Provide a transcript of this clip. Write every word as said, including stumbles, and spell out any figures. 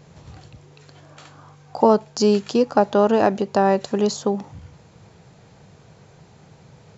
кот дикий который обитает в лесу